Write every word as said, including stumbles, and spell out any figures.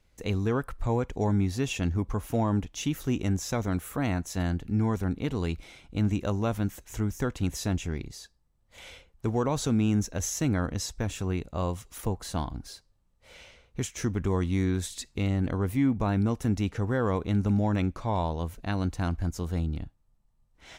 a lyric poet or musician who performed chiefly in southern France and northern Italy in the eleventh through thirteenth centuries. The word also means a singer, especially of folk songs. Here's troubadour used in a review by Milton D. Carrero in The Morning Call of Allentown, Pennsylvania.